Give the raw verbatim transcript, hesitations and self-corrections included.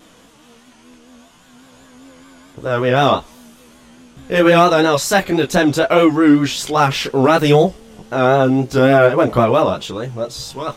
There we are. Here we are then, our second attempt at Eau Rouge slash Raidillon, and uh, it went quite well actually. That's, well,